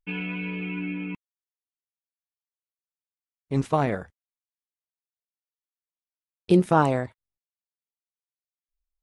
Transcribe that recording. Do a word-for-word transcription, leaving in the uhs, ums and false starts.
In fire. In fire.